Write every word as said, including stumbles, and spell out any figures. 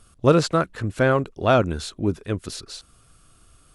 Let us not confound loudness with emphasis.